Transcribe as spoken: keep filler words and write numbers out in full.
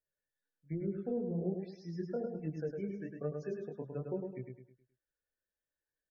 Безусловно, общество языка будет содействовать процессу подготовки